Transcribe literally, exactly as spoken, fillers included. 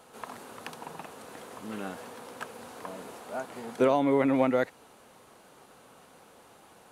I'm gonna slide this back a little bit. They're all moving in one direction.